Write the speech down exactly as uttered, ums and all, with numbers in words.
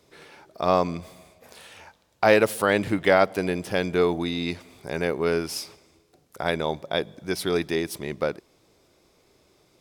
Um, I had a friend who got the Nintendo Wii, and it was, I know, I, this really dates me, but